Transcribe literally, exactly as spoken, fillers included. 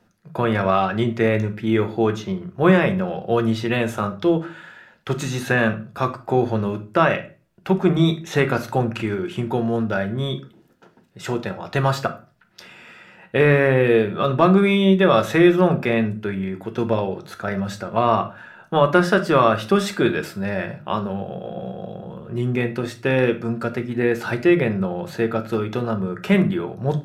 今夜は認定 エヌピーオー 法人もやいの大西蓮さんと都知事選各候補の訴え、特に生活困窮貧困問題に焦点を当てました。えー、あの番組では生存権という言葉を使いましたが、まあ、私たちは等しくですね、あの人間として文化的で最低限の生活を営む権利を持って